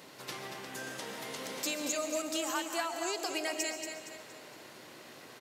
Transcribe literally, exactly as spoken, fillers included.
Kim Jong Un की हत्या हुई तो बिना चित